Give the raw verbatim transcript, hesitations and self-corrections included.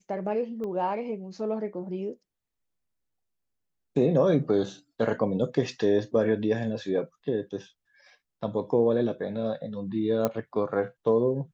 visitar varios lugares en un solo recorrido. Sí, ¿no? Y pues te recomiendo que estés varios días en la ciudad porque pues tampoco vale la pena en un día recorrer todo